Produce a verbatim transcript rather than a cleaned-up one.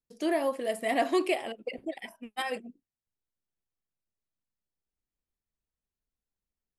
دكتورة اهو في الاسنان. انا ممكن انا بجد الاسماء بجد.